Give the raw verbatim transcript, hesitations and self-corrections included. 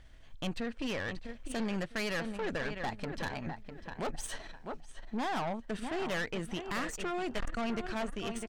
interfered, interfered sending the freighter sending further, freighter back, further in time. back in time. Whoops. Whoops. Now, the freighter now, is the asteroid that's going to cause the explosion